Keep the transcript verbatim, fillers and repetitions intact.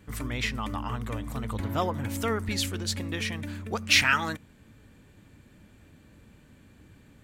information on the ongoing clinical development of therapies for this condition, what challenge